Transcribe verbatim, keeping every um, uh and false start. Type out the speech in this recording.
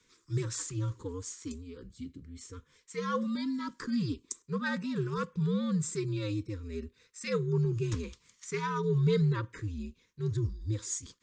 Merci encore, Seigneur Dieu Tout-Puissant. C'est à vous-même n'a crié. Nous pas gagner l'autre monde, Seigneur éternel. C'est où nous gagnons. C'est à vous-même n'a crié. Nous disons merci.